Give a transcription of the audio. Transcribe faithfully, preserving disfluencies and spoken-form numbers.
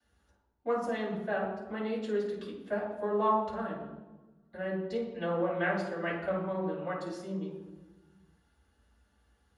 Once I am fat, my nature is to keep fat for a long time, and I didn't know when master might come home and want to see me.